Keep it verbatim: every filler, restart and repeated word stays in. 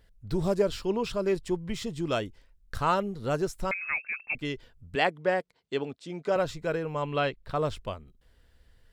দুহাজার ষোলো সালের চব্বিশে জুলাই খান রাজস্থান থেকে ব্ল্যাকব্যাক এবং চিঙ্কারা শিকারের মামলায় খালাস পান।